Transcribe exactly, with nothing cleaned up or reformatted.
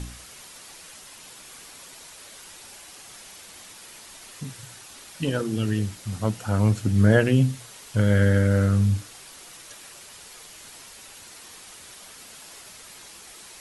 يلا بينا نحط حيوان في دماغي. آم،